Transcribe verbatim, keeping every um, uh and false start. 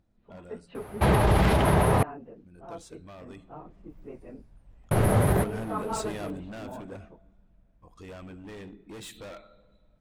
أنا çok من الدرس الماضي وهل صيام النافلة وقيام الليل يشفع